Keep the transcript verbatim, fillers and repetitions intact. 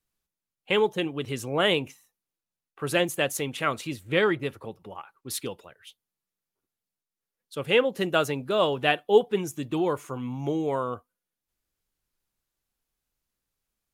Hamilton, with his length, presents that same challenge. He's very difficult to block with skill players. So if Hamilton doesn't go, that opens the door for more